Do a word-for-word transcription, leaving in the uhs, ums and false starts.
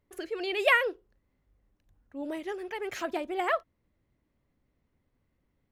ซื้อพิมพ์นี้ได้ยังรู้ไหมเรื่องนั้นกลายเป็นข่าวใหญ่ไปแล้ว